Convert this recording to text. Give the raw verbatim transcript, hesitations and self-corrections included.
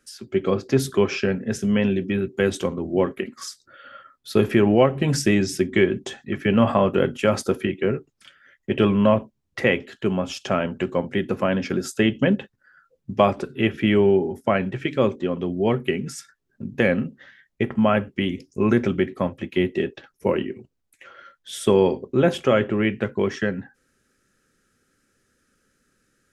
because this question is mainly based on the workings. So if your workings is good, if you know how to adjust the figure, it will not take too much time to complete the financial statement. But if you find difficulty on the workings, then it might be a little bit complicated for you. So let's try to read the question